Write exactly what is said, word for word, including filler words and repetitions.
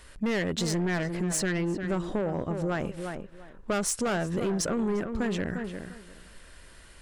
Marriage is a matter concerning the whole of life, whilst love aims only at pleasure.